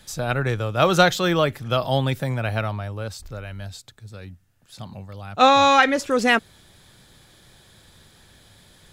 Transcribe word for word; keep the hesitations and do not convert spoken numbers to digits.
Saturday, though, that was actually like the only thing that I had on my list that I missed because I something overlapped. Oh, I missed Roseanne.